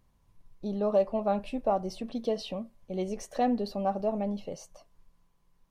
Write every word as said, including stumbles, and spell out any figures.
Il l'aurait convaincu par des supplications et les extrêmes de son ardeur manifeste.